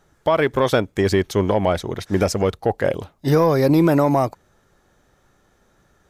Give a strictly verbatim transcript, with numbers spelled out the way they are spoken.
pari prosenttia siitä sun omaisuudesta, mitä sä voit kokeilla. Joo, ja nimenomaan